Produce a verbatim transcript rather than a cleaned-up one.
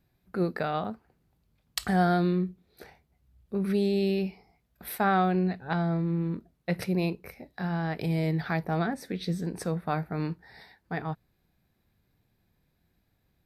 Google, um, we found um, a clinic uh, in Hartamas, which isn't so far from my office.